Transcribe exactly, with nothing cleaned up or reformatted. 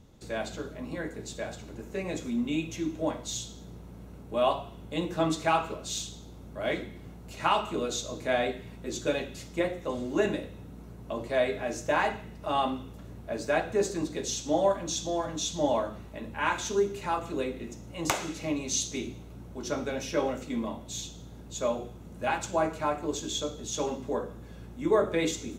faster, and here it gets faster. But the thing is, we need two points. Well, in comes calculus, right? Calculus, okay, is going to get the limit, okay, as that, um, as that distance gets smaller and smaller and smaller, and actually calculate its instantaneous speed, which I'm going to show in a few moments. So that's why calculus is so, is so important. You are basically